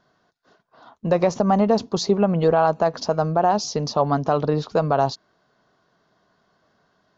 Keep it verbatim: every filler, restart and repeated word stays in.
D'aquesta manera és possible millorar la taxa d'embaràs sense augmentar el risc d'embaràs.